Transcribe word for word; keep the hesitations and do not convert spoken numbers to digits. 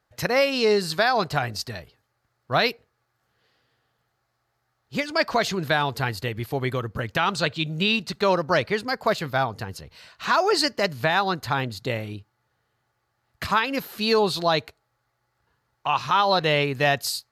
Today is Valentine's Day, right? Here's my question with Valentine's Day before we go to break. Dom's like, you need to go to break. Here's my question with Valentine's Day. How is it that Valentine's Day kind of feels like a holiday that's